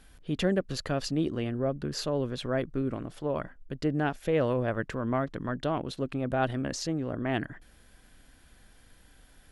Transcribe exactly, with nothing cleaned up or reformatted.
He turned up his cuffs neatly and rubbed the sole of his right boot on the floor, but did not fail, however, to remark that Mordaunt was looking about him in a singular manner.